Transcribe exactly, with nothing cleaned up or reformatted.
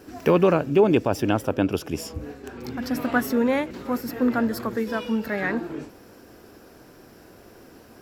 Teodora, de unde e pasiunea asta pentru scris? Această pasiune pot să spun că am descoperit acum trei ani.